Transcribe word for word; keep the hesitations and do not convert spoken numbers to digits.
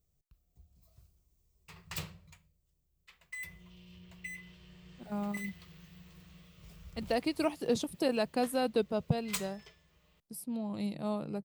اه، انت اكيد رحت شفت لا كازا دو بابيل ده، اسمه ايه؟ اه لا